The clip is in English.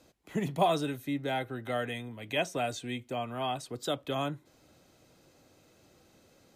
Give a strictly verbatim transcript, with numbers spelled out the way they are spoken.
pretty positive feedback regarding my guest last week, Don Ross. What's up, Don?